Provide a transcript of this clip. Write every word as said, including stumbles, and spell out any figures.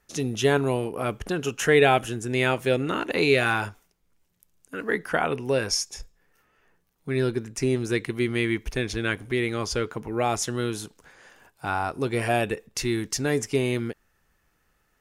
in general, uh, potential trade options in the outfield, not a uh, not a very crowded list. When you look at the teams that could be maybe potentially not competing, also a couple roster moves. Uh, look ahead to tonight's game.